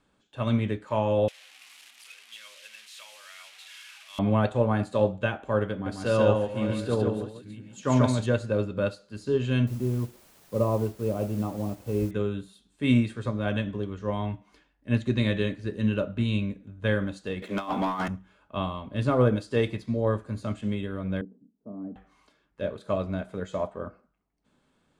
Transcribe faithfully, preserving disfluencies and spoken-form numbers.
telling me to call, you know, an installer out. Um, when I told him I installed that part of it myself, myself he was still, still strongly suggested that was the best decision to do. But obviously, I did not want to pay those fees for something I didn't believe was wrong. And it's a good thing I didn't, because it ended up being their mistake, not mine. Um, and it's not really a mistake. It's more of consumption meter on their side that was causing that for their software.